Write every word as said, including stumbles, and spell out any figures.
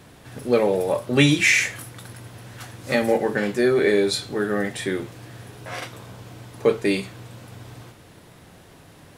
little leash, and what we're going to do is we're going to put the